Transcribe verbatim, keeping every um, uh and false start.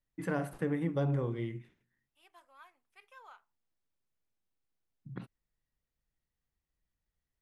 इस रास्ते में ही बंद हो गई। हे भगवान, फिर क्या हुआ?